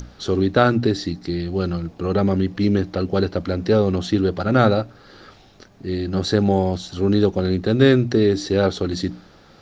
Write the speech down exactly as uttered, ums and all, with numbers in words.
exorbitantes y que, bueno, el programa MIPYMES tal cual está planteado no sirve para nada. Eh, nos hemos reunido con el intendente, se ha solicitado